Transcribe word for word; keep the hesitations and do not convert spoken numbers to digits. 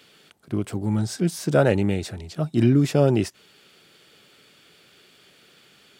그리고 조금은 쓸쓸한 애니메이션이죠. 일루셔니스트.